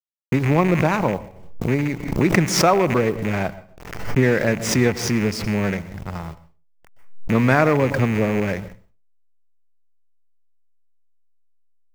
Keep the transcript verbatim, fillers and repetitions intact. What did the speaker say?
He's won the battle. We we can celebrate that here at C F C this morning, uh, no matter what comes our way.